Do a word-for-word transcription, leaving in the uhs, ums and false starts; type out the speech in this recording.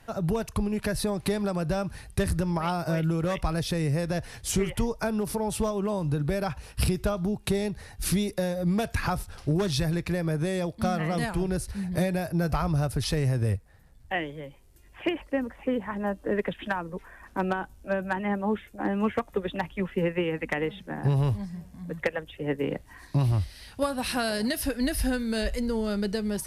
بوات كومونيكاسيون كامله مدام تخدم مع لوروب على شيء هذا، سورتو انه فرانسوا أولاند البارح خطابه كان في متحف ووجه الكلام هذايا وقال راهو تونس انا ندعمها في الشيء هذا. اي اي صحيح كلامك صحيح، احنا هذاك باش نعملوا، اما معناها ماهوش ماهوش وقته باش نحكيو في هذايا، هذاك علاش ما ما تكلمتش في هذايا. واضح. نفهم نفهم انه مدام